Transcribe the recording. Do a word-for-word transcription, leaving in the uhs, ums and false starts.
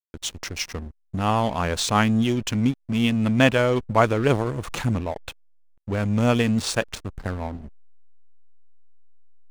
said Sir Tristram, now I assign you to meet me in the meadow by the river of Camelot, where Merlin set the Perron.